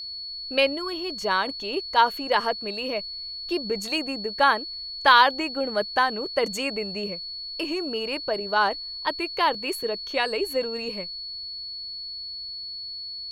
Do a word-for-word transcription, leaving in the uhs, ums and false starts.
ਮੈਨੂੰ ਇਹ ਜਾਣ ਕੇ ਕਾਫ਼ੀ ਰਾਹਤ ਮਿਲੀ ਹੈ ਕੀ ਬਿਜਲੀ ਦੀ ਦੁਕਾਨ ਤਾਰ ਦੀ ਗੁਣਵੱਤਾ ਨੂੰ ਤਰਜੀਹ ਦਿੰਦੀ ਹੈ। ਇਹ ਮੇਰੇ ਪਰਿਵਾਰ ਅਤੇ ਘਰ ਦੀ ਸੁਰੱਖਿਆ ਲਈ ਜ਼ਰੂਰੀ ਹੈ।